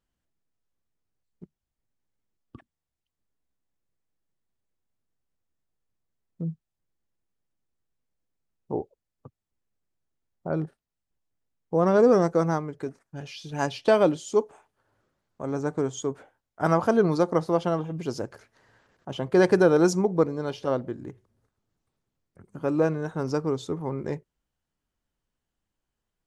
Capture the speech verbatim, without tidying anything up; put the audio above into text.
هو حلو. هو انا غالبا انا كمان هعمل كده، هش... هشتغل الصبح ولا اذاكر الصبح. انا بخلي المذاكره الصبح عشان انا ما بحبش اذاكر، عشان كده كده انا لازم مجبر ان انا اشتغل بالليل. خلاني ان احنا نذاكر الصبح ون ايه.